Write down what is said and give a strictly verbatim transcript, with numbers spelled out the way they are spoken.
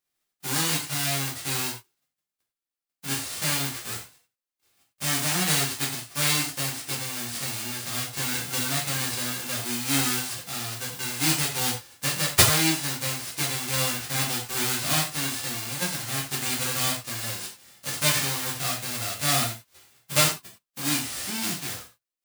return to the center. And that is to praise, thanksgiving, and singing is often the mechanism that we use, uh, that the vehicle that, that praise and thanksgiving go and travel through is often singing. It doesn't have to be, but it often is, especially when we're talking about God. But we see here